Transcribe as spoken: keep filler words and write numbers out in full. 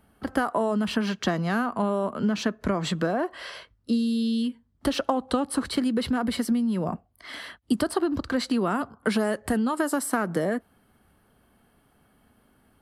o nasze życzenia, o nasze prośby i też o to, co chcielibyśmy, aby się zmieniło. I to, co bym podkreśliła, że te nowe zasady